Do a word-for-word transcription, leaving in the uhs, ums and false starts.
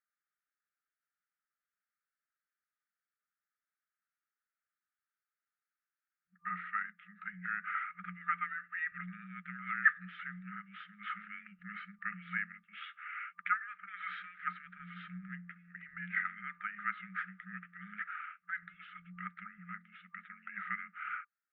Perfeito, entendi. Então completamente híbrido, temos aí os conhecidos, né, do som da chavalo, começam pelos híbridos, porque é uma transição, vai ser uma transição muito imediata e vai ser um choque muito grande na indústria do petróleo, na indústria petrolífera.